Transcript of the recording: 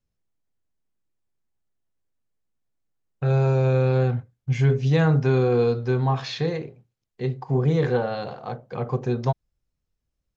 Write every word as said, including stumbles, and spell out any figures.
Euh, je viens de, de marcher et courir euh, à, à côté de